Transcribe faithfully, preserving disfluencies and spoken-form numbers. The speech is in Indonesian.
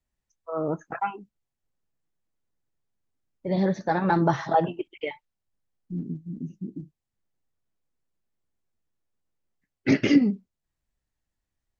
Eh, sekarang jadi harus sekarang nambah lagi gitu ya.